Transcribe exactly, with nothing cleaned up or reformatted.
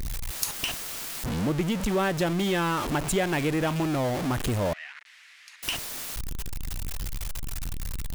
Muthigiti wa Jamia matianagirira muno makihoya.